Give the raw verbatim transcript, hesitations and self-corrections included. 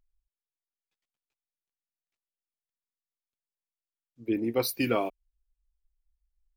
Veniva stilato.